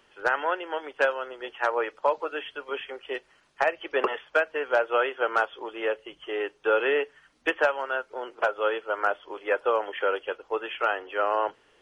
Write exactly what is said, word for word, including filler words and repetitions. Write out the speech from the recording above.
زمانی ما میتوانیم یک هوای پاک داشته باشیم که هر کی به نسبت وظایف و مسئولیتی که داره بتواند اون وظایف و مسئولیت‌ها و مشارکت خودش رو انجام